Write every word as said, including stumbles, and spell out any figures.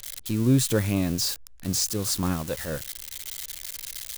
He loosed her hands and still smiled at her.